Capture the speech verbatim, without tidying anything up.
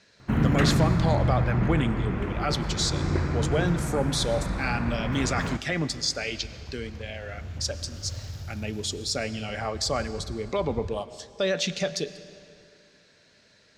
The most fun part about them winning the award, as we just said, was when FromSoft and uh, Miyazaki came onto the stage and doing their um, acceptance, and they were sort of saying, you know, how exciting it was to win, blah, blah, blah, blah. They actually kept it